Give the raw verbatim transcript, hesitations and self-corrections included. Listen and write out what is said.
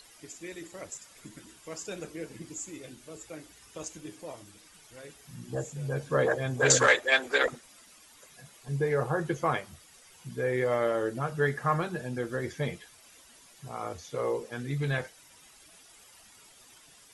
It's really first. First time that we are going to see, and first time, first to be formed, right? That's, so, that's right. And that's right. And they're and they are hard to find. They are not very common, and they're very faint. Uh, so, and even after